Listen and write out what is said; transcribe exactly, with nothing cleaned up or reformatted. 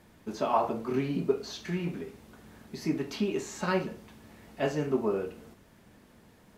So are the grieb striebling. You see, the T is silent, as in the word